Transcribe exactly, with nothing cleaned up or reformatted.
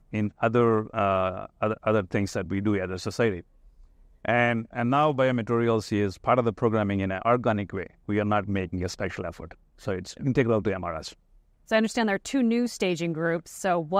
in other uh, other, other things that we do as a society. And and now biomaterials is part of the programming in an organic way. We are not making a special effort. So it's integral to M R S. So I understand there are two new staging groups. So what